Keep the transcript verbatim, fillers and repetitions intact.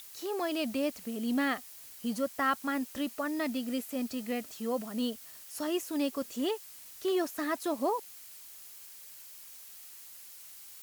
के मैले डेथ भेल्लीमा हिजो तापमान त्रिपन्न डिग्री सेन्टिग्रेड थियो भनी सही सुनेको थिएँ के यो साँचो हो?